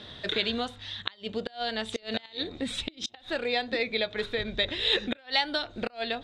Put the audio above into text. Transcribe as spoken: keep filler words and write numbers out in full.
Referimos al diputado nacional, sí, ya se ríe antes de que lo presente, Rolando Rolo,